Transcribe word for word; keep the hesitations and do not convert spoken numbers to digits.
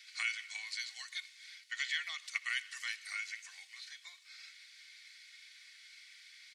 housing policy is working, because you're not about providing housing for homeless people.